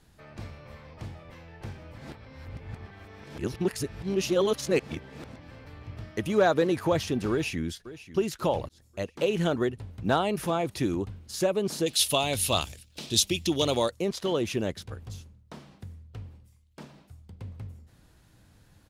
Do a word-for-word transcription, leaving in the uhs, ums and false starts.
If you have any questions or issues, please call us at eight hundred, nine five two, seven six five five to speak to one of our installation experts.